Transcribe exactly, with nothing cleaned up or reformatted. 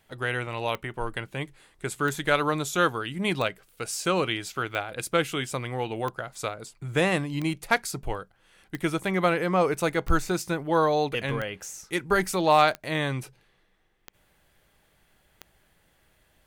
greater than a lot of people are going to think, because first you got to run the server. You need like facilities for that, especially something World of Warcraft size. Then you need tech support, because the thing about an M M O, it's like a persistent world. It and breaks. It breaks a lot, and